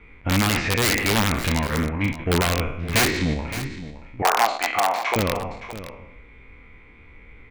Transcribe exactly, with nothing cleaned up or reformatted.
a nice headache you'll have tomorrow morning, or rather this morning, or it must be past twelve.